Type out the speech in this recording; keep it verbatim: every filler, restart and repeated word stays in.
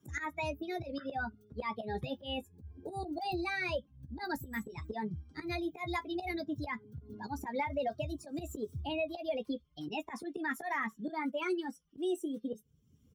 hasta el final del vídeo y a que nos dejes un buen like. Vamos sin más dilación a analizar la primera noticia y vamos a hablar de lo que ha dicho Messi en el diario El Equipo. En estas últimas horas, durante años, Messi y Cristiano